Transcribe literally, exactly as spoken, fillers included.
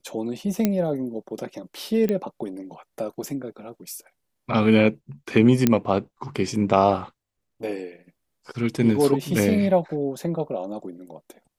저는 희생이라는 것보다 그냥 피해를 받고 있는 것 같다고 생각을 하고 있어요. 아, 그냥 데미지만 받고 계신다. 네. 그럴 때는 이거를 소, 네. 희생이라고 생각을 안 하고 있는 것 같아요.